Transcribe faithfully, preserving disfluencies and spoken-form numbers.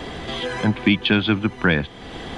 and features of the press.